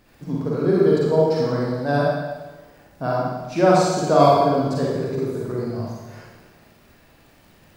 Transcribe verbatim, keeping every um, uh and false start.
You can put a little bit of ultramarine in there, um, just to darken and take a little of the green off.